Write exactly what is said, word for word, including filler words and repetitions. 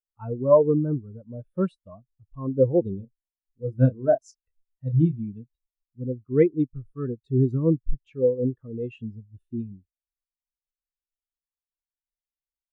I well remember that my first thought, upon beholding it, was that Resk, had he viewed it, would have greatly preferred it to his own pictorial incarnations of the fiend.